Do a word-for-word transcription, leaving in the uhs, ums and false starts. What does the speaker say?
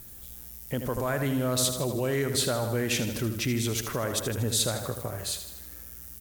and providing us a way of salvation through Jesus Christ and his sacrifice.